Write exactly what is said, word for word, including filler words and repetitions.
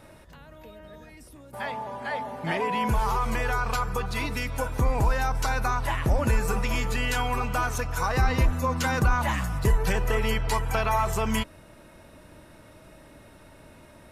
मेरी मां मेरा रब जी दी कुखों होया पैदा, ओने जिंदगी जिउण दा सिखाया इको कायदा, जिथे तेरी पुत्रा जमीन